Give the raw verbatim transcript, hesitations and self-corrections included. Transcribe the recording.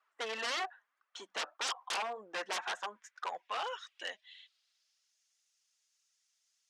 t'es là, puis t'as pas honte de la façon que tu te comportes.